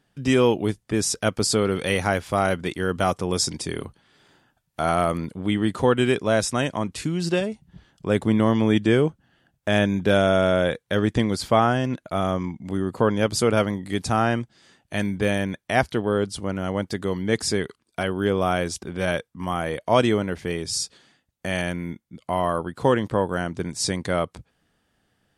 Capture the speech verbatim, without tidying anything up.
deal with this episode of A High Five that you're about to listen to. Um, we recorded it last night on Tuesday, like we normally do, and uh, everything was fine. Um, we were recording the episode, having a good time, and then afterwards, when I went to go mix it, I realized that my audio interface and our recording program didn't sync up.